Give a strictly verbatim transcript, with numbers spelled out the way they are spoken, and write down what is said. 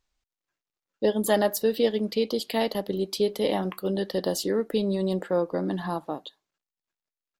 Während seiner zwölfjährigen Tätigkeit habilitierte er und gründete das European Union Program in Harvard.